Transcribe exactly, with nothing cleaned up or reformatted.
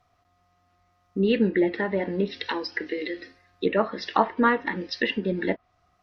Nebenblätter werden nicht ausgebildet, jedoch ist oftmals eine zwischen den Blättern